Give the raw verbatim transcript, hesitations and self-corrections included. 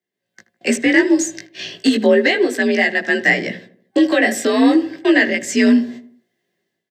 Esperamos y volvemos a mirar la pantalla. Un corazón, una reacción.